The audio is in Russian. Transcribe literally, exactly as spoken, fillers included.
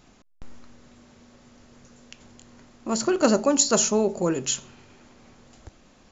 во сколько закончится шоу колледж